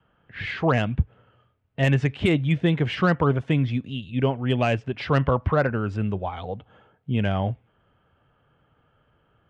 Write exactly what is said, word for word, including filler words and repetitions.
shrimp. And as a kid, you think of shrimp are the things you eat. You don't realize that shrimp are predators in the wild, you know?